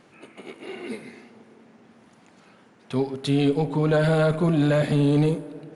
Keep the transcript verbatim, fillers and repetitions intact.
تؤتي أكلها كل حين